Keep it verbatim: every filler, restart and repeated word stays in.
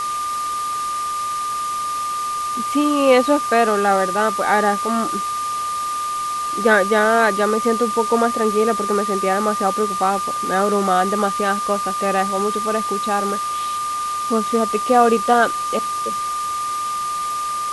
Sí, eso espero, la verdad, pues ahora como ya, ya, ya me siento un poco más tranquila porque me sentía demasiado preocupada, pues me abrumaban demasiadas cosas. Te agradezco mucho por escucharme. Pues fíjate que ahorita